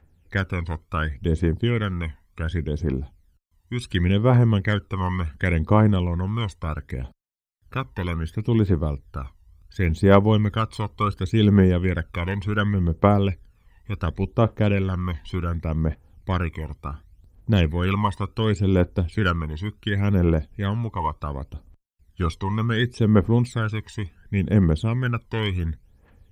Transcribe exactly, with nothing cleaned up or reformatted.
kätensä tai desinfioida ne käsidesillä. Yskiminen vähemmän käyttämämme käden kainaloon on myös tärkeä. Kattelemista tulisi välttää. Sen sijaan voimme katsoa toista silmiin ja viedä käden sydämemme päälle ja taputtaa kädellämme sydäntämme pari kertaa. Näin voi ilmaista toiselle, että sydämeni sykkii hänelle ja on mukava tavata. Jos tunnemme itsemme flunssaiseksi, niin emme saa mennä töihin